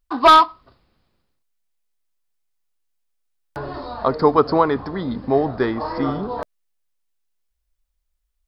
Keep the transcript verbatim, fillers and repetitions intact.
October twenty-third, Mold Day, see?